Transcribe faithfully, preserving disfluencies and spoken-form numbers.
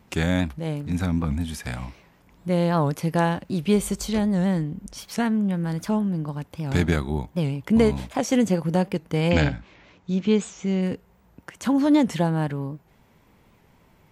네. 인사 한번 해주세요. 네, 어, 제가 이비에스 출연은 십삼 년 만에 처음인 것 같아요. 데뷔하고? 네. 근데 어. 사실은 제가 고등학교 때 네. 이비에스 그 청소년 드라마로